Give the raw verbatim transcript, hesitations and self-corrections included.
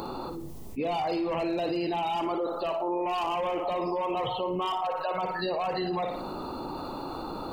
يا أيها الذين آمنوا اتقوا الله ولتنظر نفس ما قدمت لغد